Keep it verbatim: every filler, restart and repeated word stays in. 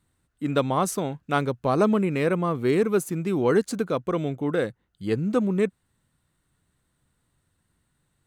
இந்த மாசம் நாங்க பல மணி நேரமா வேர்வ சிந்தி உழைச்சதுக்கு அப்புறமும் கூட எந்த முன்னேற்றமும்